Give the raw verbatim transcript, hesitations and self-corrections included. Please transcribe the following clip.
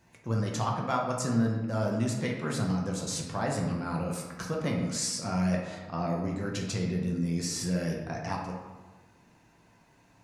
When they talk about what's in the uh, newspapers, and uh, there's a surprising amount of clippings uh, uh, regurgitated in these uh, applications.